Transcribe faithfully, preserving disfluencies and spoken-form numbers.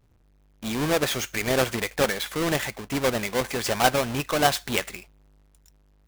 y uno de sus primeros directores fue un ejecutivo de negocios llamado Nicolas Pietri.